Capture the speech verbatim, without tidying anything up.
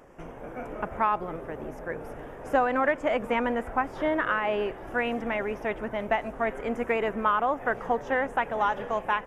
a problem for these groups. So in order to examine this question, I framed my research within Betancourt's integrative model for culture, psychological factors,